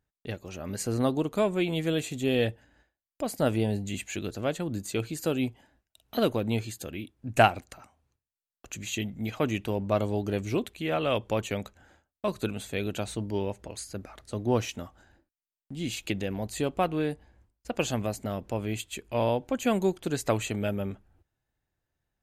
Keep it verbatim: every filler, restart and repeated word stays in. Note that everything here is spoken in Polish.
Jako że mamy sezon ogórkowy i niewiele się dzieje, postanowiłem dziś przygotować audycję o historii, a dokładnie o historii darta. Oczywiście nie chodzi tu o barową grę w rzutki, ale o pociąg, o którym swojego czasu było w Polsce bardzo głośno. Dziś, kiedy emocje opadły, zapraszam Was na opowieść o pociągu, który stał się memem.